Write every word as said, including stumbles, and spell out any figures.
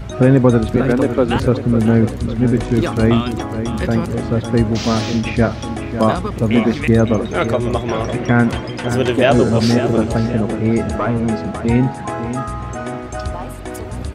For anybody that's been any present Testament now, it's maybe too fried, I think it's this Bible bashing shit, but they're maybe scared of it. They can't, can't get out of their thinking of hate and violence and pain.